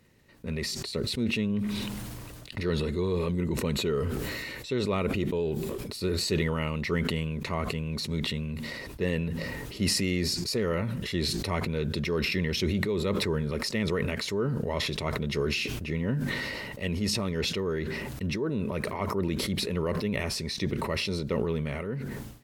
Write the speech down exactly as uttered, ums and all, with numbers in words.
Then they start smooching. Jordan's like, oh, I'm going to go find Sarah. So there's a lot of people sitting around, drinking, talking, smooching. Then he sees Sarah. She's talking to, to George Junior So he goes up to her and like stands right next to her while she's talking to George Junior And he's telling her a story. And Jordan like awkwardly keeps interrupting, asking stupid questions that don't really matter.